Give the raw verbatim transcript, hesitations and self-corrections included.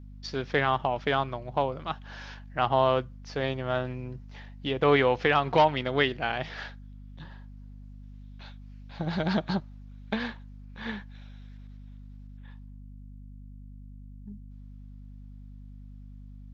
是非常好、非常浓厚的嘛，然后所以你们也都有非常光明的未来。